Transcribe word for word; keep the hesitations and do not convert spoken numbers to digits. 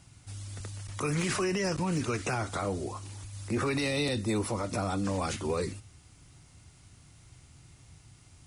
Ko ki foi rea koni ko ta kaua. Ki foi rea e te u whakatalanoa atu ai.